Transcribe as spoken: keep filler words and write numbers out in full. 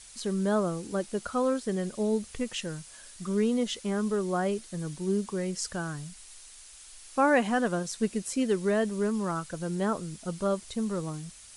are mellow, like the colors in an old picture, greenish amber light and a blue-gray sky. Far ahead of us we could see the red rim rock of a mountain above timberline.